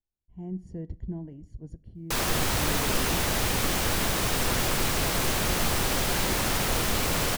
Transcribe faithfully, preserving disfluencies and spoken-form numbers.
Hansard Knolles was accused of